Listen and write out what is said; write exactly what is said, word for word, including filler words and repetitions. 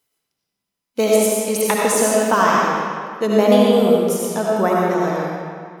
This is episode five, The Many Wounds of Gwen Miller.